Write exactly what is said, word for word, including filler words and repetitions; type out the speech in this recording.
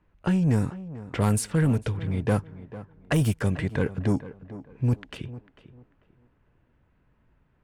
ꯑꯩꯅ ꯇ꯭ꯔꯥꯟꯁꯐꯔ ꯑꯃ ꯇꯧꯔꯤꯉꯩꯗ ꯑꯩꯒꯤ ꯀꯝꯄ꯭ꯌꯨꯇꯔ ꯑꯗꯨ ꯃꯨꯠꯈꯤ꯫